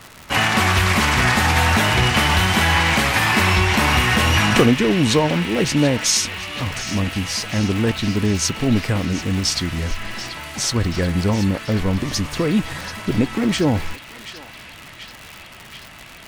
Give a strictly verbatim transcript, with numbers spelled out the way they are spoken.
Johnny Jules on Latinx. Arctic Monkeys and the legend that is Sir Paul McCartney in the studio. Sweaty goings on over on B B C Three with Nick Grimshaw.